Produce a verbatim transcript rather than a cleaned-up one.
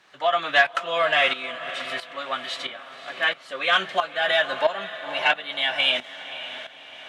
the bottom of our chlorinator unit, which is this blue one just here. Okay, so we unplug that out of the bottom and we have it in our hand.